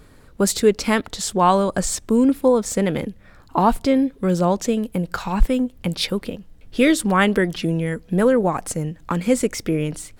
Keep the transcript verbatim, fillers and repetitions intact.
was to attempt to swallow a spoonful of cinnamon, often resulting in coughing and choking. Here's Weinberg Junior Miller Watson on his experience